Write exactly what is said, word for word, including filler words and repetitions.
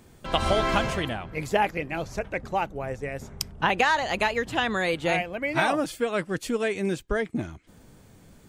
The whole country now. Exactly. Now set the clock, wise ass. I got it. I got your timer, A J. All right, let me know. I almost feel like we're too late in this break now.